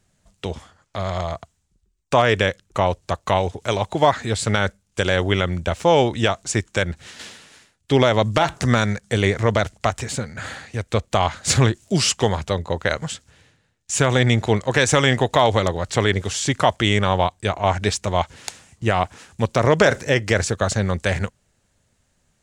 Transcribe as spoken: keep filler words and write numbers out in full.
ää, taide kautta kauhuelokuva, jossa näyttelee Willem Dafoe ja sitten tuleva Batman eli Robert Pattinson. Ja tota, se oli uskomaton kokemus. Se oli niin kuin, okei, se oli niin kuin kauhuelokuva, se oli niin kuin sikapiinava ja ahdistava. Ja, mutta Robert Eggers, joka sen on tehnyt,